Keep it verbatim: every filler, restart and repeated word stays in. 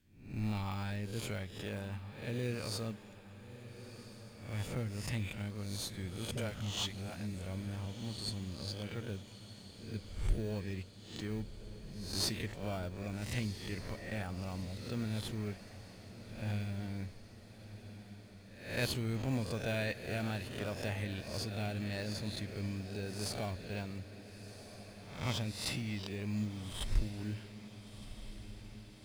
Nei, det tror jeg ikke. Eller, altså og jeg føler og tenker når jeg går inn i studio, tror jeg kanskje ikke det er endret, men jeg har på en måte sånn, altså det er klart det, det påvirker jo sikkert hva jeg, hvordan jeg tenker på en eller annen måte, men jeg tror, eh, jeg tror jo på en måte at jeg, jeg merker at jeg held, altså det er mer en sånn type, det, det skaper en, kanskje en tydeligere motpol